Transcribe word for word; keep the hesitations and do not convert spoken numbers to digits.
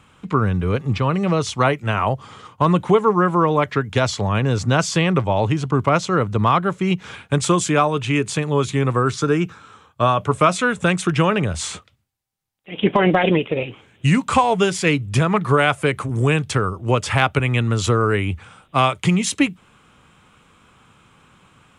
deeper into it. And joining us right now on the Cuivre River Electric guest line is Ness Sandoval. He's a professor of demography and sociology at Saint Louis University. Uh, professor, thanks for joining us. Thank you for inviting me today. You call this a demographic winter, what's happening in Missouri. Uh, can you speak